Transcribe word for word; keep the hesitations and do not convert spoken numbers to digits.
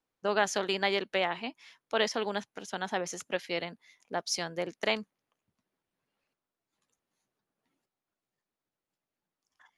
gasolina y el peaje. Por eso algunas personas a veces prefieren la opción del tren.